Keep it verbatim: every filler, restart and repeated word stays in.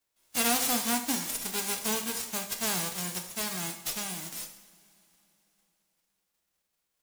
It also happens to be the oldest hotel